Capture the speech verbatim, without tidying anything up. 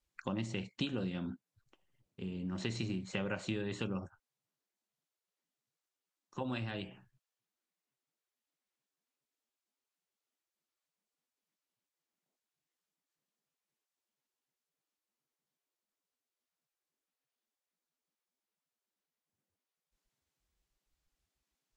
con ese estilo, digamos. Eh, no sé si, si habrá sido eso los... ¿Cómo es ahí?